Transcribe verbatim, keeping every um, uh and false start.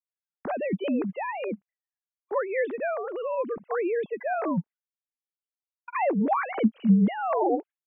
Brother Dave died four years ago, a little over four years ago. I wanted to know